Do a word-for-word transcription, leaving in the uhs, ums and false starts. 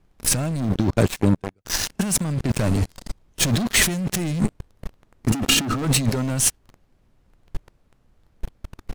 zanim Ducha Świętego. Teraz mam pytanie. Czy Duch Święty, gdy przychodzi do nas,